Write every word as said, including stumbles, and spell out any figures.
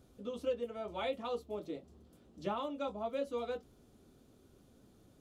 दूसरे दिन वह व्हाइट हाउस पहुंचे, जहां उनका भव्य स्वागत